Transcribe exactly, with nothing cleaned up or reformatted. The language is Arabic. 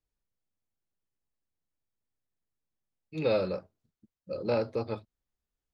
لا لا لا لا أتفق.